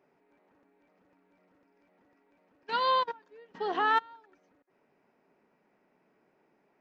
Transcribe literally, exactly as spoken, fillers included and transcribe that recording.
No, beautiful house.